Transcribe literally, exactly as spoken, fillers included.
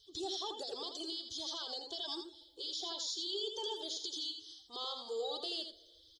घर्मदिनेभ्यः अनन्तरम् एषा शीतलवृष्टिः मां मोदयत्।